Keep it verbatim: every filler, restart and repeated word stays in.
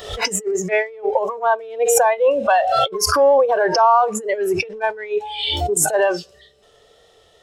because it was very overwhelming and exciting, but it was cool. We had our dogs, and it was a good memory instead of